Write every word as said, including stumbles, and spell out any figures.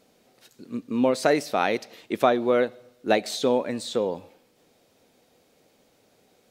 more satisfied if I were like so and so.